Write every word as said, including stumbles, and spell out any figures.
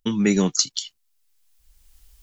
mégantic.